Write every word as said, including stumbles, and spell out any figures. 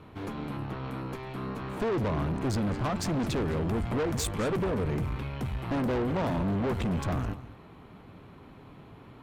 Fill-Bond is an epoxy material with great spreadability and a long working time.